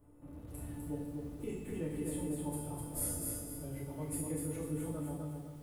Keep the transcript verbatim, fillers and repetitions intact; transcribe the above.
Bon, bon. Et puis la question des transports. Euh, je crois que c'est quelque chose de fondamental.